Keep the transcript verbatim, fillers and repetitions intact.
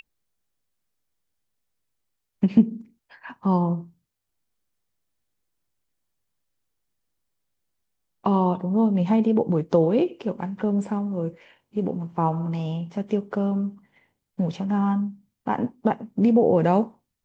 Ờ, ờ đúng rồi, mình hay đi bộ buổi tối ấy, kiểu ăn cơm xong rồi đi bộ một vòng nè cho tiêu cơm, ngủ cho ngon. Bạn bạn đi bộ ở đâu?